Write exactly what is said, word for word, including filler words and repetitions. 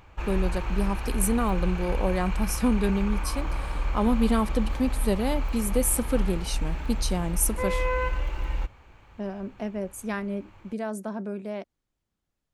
Böyle olacak. Bir hafta izin aldım bu oryantasyon dönemi için. Ama bir hafta bitmek üzere bizde sıfır gelişme. Hiç yani sıfır. Eee, evet, yani biraz daha böyle